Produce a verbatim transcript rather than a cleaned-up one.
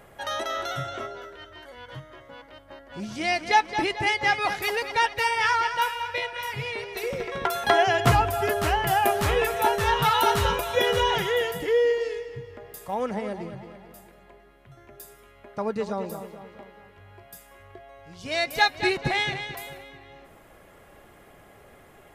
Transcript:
ये जब भी थे जब खिलकत आदम भी नहीं थी, ये जब भी थे खिलकत आदम भी नहीं थी। कौन है अली? तवज्जो जाऊंगा। ये जब भी थे